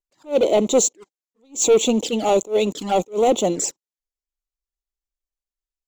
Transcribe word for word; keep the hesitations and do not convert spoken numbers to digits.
Good, and just researching King Arthur and King Arthur legends.